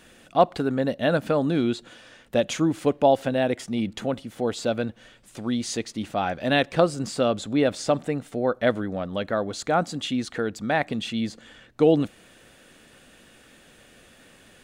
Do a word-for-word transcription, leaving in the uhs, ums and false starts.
up-to-the-minute N F L news that true football fanatics need twenty-four seven, three sixty-five. And at Cousin Subs, we have something for everyone, like our Wisconsin cheese curds, mac and cheese, golden